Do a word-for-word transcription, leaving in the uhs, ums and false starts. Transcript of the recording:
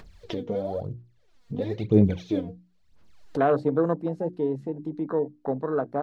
tipo, de ese tipo de inversión. Claro, siempre uno piensa que es el típico compro la casa